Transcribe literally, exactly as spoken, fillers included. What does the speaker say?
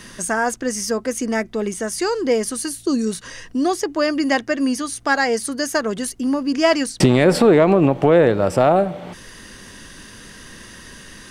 Casadas precisó que sin actualización de esos estudios no se pueden brindar permisos para estos desarrollos inmobiliarios. Sin eso, digamos, no puede la S A D